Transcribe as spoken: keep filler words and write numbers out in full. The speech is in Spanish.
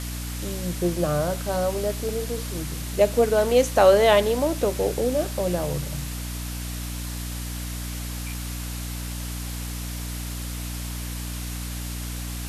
Y pues nada, cada una tiene lo suyo. De acuerdo a mi estado de ánimo, toco una o la otra.